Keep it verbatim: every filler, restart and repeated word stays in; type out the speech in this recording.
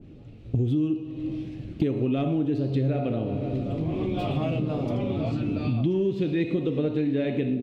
हुजूर के ग़ुलामों जैसा चेहरा बनाओ, दूर से देखो तो पता चल जाए कि